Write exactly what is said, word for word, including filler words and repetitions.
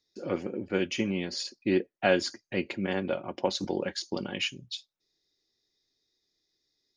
of Verginius as a commander are possible explanations.